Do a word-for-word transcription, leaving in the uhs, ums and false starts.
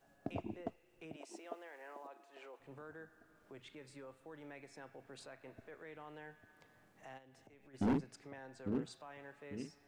eight bit A D C on there, an analog to digital converter, which gives you a forty megasample per second bit rate on there. And it receives its commands over a S P I interface.